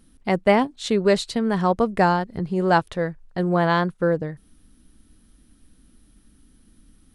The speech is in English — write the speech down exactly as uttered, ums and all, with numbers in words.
At that, she wished him the help of God, and he left her and went on further.